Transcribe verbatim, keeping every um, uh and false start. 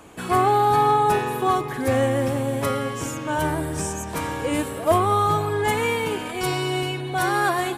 Home for Christmas, if only in my